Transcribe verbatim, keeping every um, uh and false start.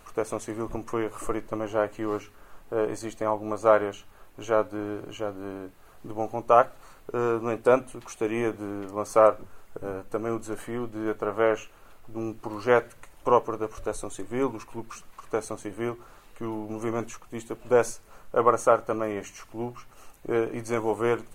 proteção civil, como foi referido também já aqui hoje, existem algumas áreas já de, já de, de bom contacto. No entanto, gostaria de lançar também o desafio de, através de um projeto próprio da proteção civil, dos clubes de proteção civil, que o movimento escotista pudesse abraçar também estes clubes e desenvolver